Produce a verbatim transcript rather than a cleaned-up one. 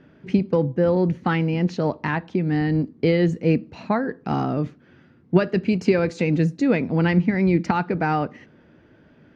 people build financial acumen is a part of what the P T O exchange is doing. When I'm hearing you talk about